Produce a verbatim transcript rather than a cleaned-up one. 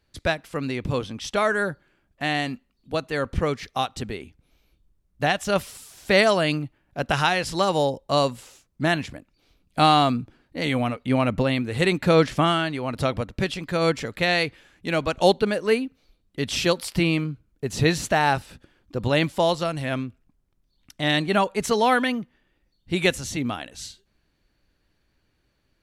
expect from the opposing starter and what their approach ought to be. That's a failing at the highest level of management. Um, yeah, you want to you want to blame the hitting coach, fine. You want to talk about the pitching coach, okay. You know, but ultimately, it's Shilt's team. It's his staff. The blame falls on him. And, you know, it's alarming. He gets a C minus.